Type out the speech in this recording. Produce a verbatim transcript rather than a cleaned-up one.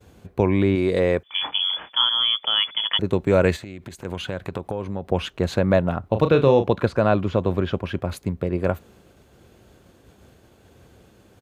πολύ ε, το οποίο αρέσει πιστεύω σε αρκετό κόσμο όπως και σε μένα. Οπότε το podcast κανάλι τους θα το βρεις όπως είπα στην περιγραφή.